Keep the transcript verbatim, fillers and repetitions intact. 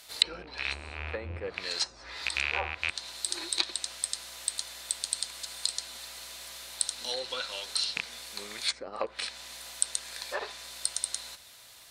Goodness. Thank goodness. All of my hogs. Moonstop.